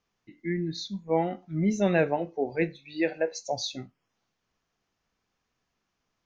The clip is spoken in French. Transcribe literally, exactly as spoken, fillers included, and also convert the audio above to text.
et une souvent mise en avant pour réduire l'abstention.